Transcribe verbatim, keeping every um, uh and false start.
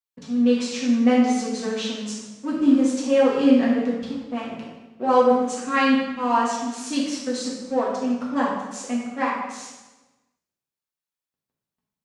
He makes tremendous exertions, whipping his tail in under the pit bank, while with his hind paws he seeks for support in clefts and cracks.